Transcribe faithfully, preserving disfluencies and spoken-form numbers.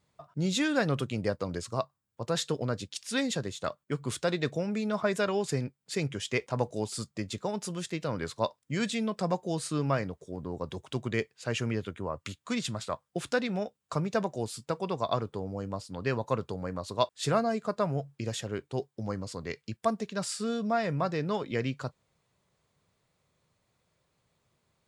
にじゅう代の時に出会ったのですが、私と同じ喫煙者でした。よくふたりでコンビニの灰皿を占拠してタバコを吸って時間を潰していたのですが、友人のタバコを吸う前の行動が独特で、最初見た時はびっくりしました。お二人も紙タバコを吸ったことがあると思いますのでわかると思いますが、知らない方もいらっしゃると思いますので、一般的な吸う前までのやり方